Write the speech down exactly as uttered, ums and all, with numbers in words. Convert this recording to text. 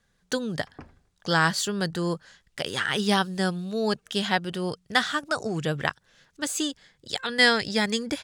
ꯇꯨꯡꯗ ꯀ꯭ꯂꯥꯁꯔꯨꯝ ꯑꯗꯨ ꯀꯌꯥ ꯌꯥꯝꯅ ꯃꯣꯠꯀꯦ ꯍꯥꯏꯕꯗꯨ ꯅꯍꯥꯛꯅ ꯎꯔꯕ꯭ꯔꯥ? ꯃꯁꯤ ꯌꯥꯝꯅ ꯌꯥꯅꯤꯡꯗꯦ꯫